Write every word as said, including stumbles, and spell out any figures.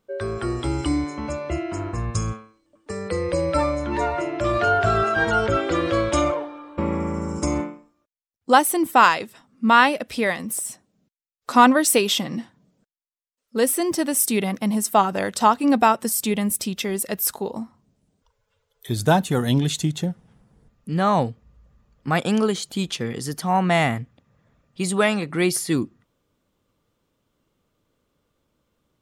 Lesson five. My appearance. Conversation. Listen to the student and his father talking about the student's teachers at school. Is that your English teacher? No. My English teacher is a tall man. He's wearing a gray suit.